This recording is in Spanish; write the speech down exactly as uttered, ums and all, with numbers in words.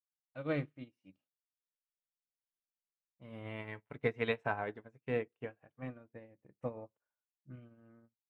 Algo difícil, eh, porque sí le sabe, yo pensé que que iba a ser menos de de todo. Mm.